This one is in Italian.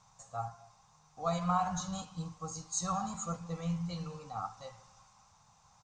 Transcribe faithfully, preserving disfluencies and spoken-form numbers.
o ai margini in posizioni fortemente illuminate.